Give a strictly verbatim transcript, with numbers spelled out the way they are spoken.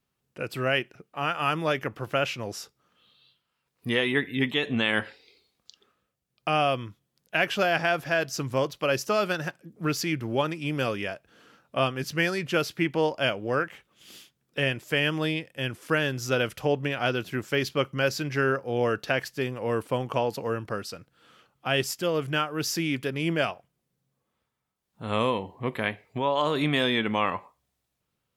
That's right. I, I'm like a professionals. Yeah, you're you're getting there. Um, actually, I have had some votes, but I still haven't ha- received one email yet. Um, it's mainly just people at work and family and friends that have told me either through Facebook Messenger or texting or phone calls or in person. I still have not received an email. Oh, okay. Well, I'll email you tomorrow.